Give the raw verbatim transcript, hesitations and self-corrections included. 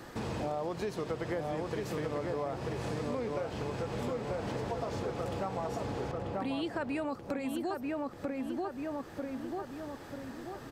А, вот здесь вот это ГАЗик триста ноль два. Ну и дальше вот это все, и дальше. Потом этот КАМАЗ. При их объемах производства